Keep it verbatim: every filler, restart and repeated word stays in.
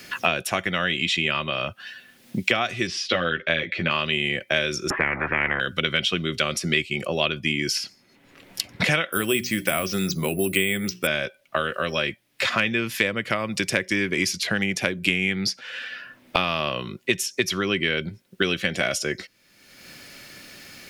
uh, Takanori Ishiyama got his start at Konami as a sound designer, but eventually moved on to making a lot of these kind of early two thousands mobile games that are, are like kind of Famicom detective Ace Attorney type games. Um, it's it's really good, really fantastic.